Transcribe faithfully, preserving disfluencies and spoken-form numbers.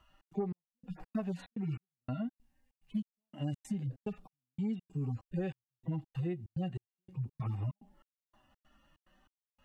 comment traverser le chemin, quittant ainsi les terres promises où leur père comptait bien des siècles auparavant.